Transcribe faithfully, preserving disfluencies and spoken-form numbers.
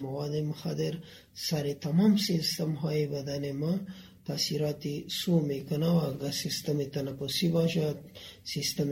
مواد مخدر سر تمام سیستم های بدن ما تاثیراتی سو میکنه و اگر سیستم تنفسی باشد، سیستم